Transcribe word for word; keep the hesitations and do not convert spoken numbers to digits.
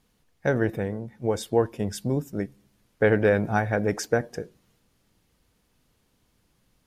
Everything was working smoothly, better than I had expected.